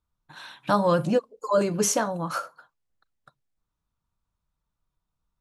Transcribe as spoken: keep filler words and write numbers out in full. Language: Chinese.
让我又多了一步向往。